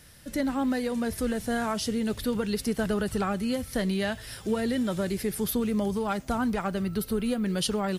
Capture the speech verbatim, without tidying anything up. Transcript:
عامة يوم الثلاثاء عشرين أكتوبر لافتتاح دورة العادية الثانية وللنظر في الفصول موضوع الطعن بعدم الدستورية من مشروع